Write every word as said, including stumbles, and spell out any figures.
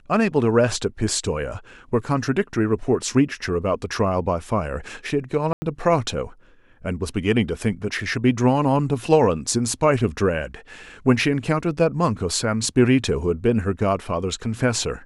Unable to rest at Pistoia, where contradictory reports reached her about the trial by fire, she had gone on to Prato, and was beginning to think that she should be drawn on to Florence in spite of dread, when she encountered that monk of San Spirito who had been her godfather's confessor.